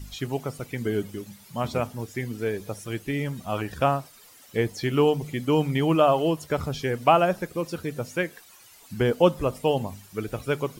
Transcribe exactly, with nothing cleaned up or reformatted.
שיווק עסקים ביוטיוב. מה שאנחנו עושים זה תסריטים, עריכה, צילום, קידום, ניהול הערוץ, ככה שבעל העסק לא צריך להתעסק בעוד פלטפורמה ולתחזק עוד